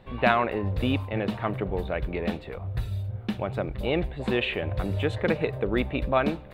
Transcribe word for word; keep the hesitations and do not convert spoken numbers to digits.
down as deep and as comfortable as I can get into. Once I'm in position, I'm just gonna hit the repeat button